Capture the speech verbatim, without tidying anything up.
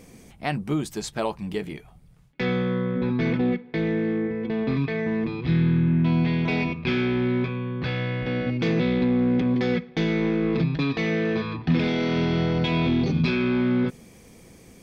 and boost this pedal can give you.